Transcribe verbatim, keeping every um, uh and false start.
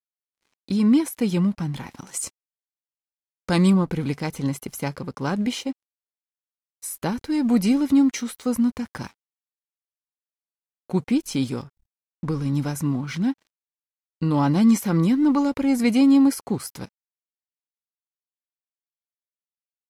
И место ему понравилось. Помимо привлекательности всякого кладбища, статуя будила в нем чувство знатока. Купить ее было невозможно, но она, несомненно, была произведением искусства.